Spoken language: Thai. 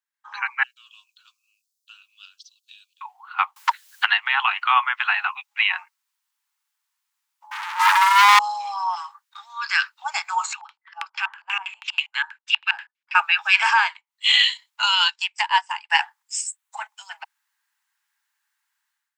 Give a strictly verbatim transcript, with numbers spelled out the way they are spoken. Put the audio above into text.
ครั้งหน้าก็ลองทำตามมาสูตรเดิมดูครับอันไหนไม่อร่อยก็ไม่เป็นไรเราก็เปลี่ยนอ๋ออ๋อแต่ว่าแต่ดูสูตรเราทำได้เก่งนะจิ๊บอะทำไม่ค่อยได้เออจิ๊บจะอาศัยแบบคนอื่น